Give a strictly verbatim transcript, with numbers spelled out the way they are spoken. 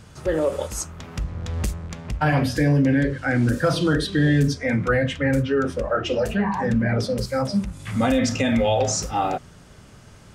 renewables. Hi, I'm Stanley Minnick. I'm the Customer Experience and Branch Manager for Arch Electric in Madison, Wisconsin. My name is Ken Walls. Uh,